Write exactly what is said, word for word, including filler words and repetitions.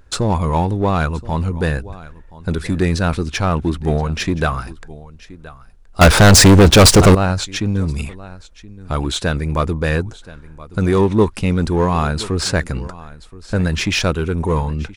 saw her all the while upon her bed, and a few days after the child was born she died. I fancy that just at the last she knew me. I was standing by the bed, and the old look came into her eyes for a second, and then she shuddered and groaned,